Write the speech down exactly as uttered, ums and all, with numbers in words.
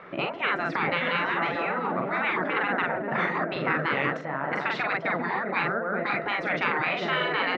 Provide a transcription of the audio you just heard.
In Kansas right now, and I love that you really are kind of at the heartbeat of that, especially with your work with Great Plains Regeneration, and